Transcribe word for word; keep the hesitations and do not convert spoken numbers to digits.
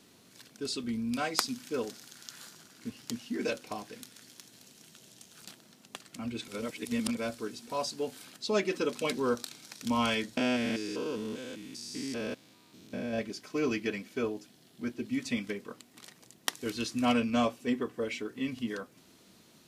This will be nice and filled. You can hear that popping. I'm just going to again evaporate as possible, so I get to the point where my bag is clearly getting filled with the butane vapor. There's just not enough vapor pressure in here